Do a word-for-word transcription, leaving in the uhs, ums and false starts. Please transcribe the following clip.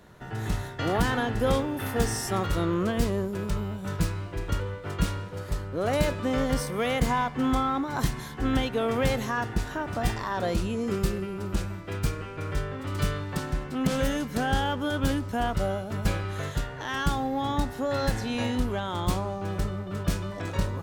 When I go for something new, let this red hot mama make a red hot papa out of you. Blue papa, blue papa, I won't put you wrong.